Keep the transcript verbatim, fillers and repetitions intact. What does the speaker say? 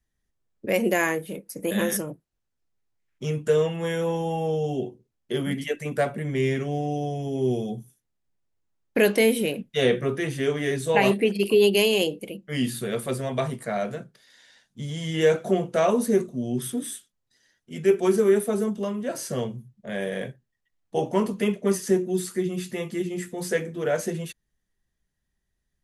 Verdade, você tem né? razão. Então eu eu iria tentar primeiro Proteger, é, proteger, eu ia para isolar impedir que ninguém entre. isso, eu ia fazer uma barricada, ia contar os recursos e depois eu ia fazer um plano de ação. É, pô, quanto tempo com esses recursos que a gente tem aqui a gente consegue durar se a gente